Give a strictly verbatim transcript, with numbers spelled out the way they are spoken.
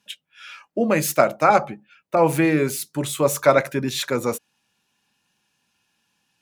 Uma startup, talvez por suas características